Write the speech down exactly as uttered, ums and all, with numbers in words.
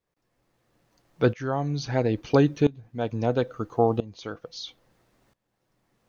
The drums had a plated magnetic recording surface.